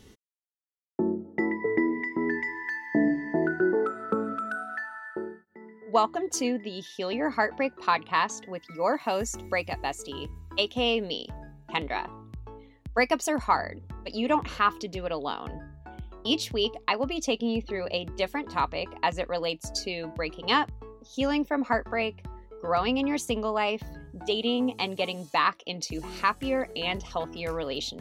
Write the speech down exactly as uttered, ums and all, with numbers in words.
Welcome to the Heal Your Heartbreak podcast with your host, Breakup Bestie, aka me, Kendra. Breakups are hard, but you don't have to do it alone. Each week, I will be taking you through a different topic as it relates to breaking up, healing from heartbreak, growing in your single life, dating, and getting back into happier and healthier relationships.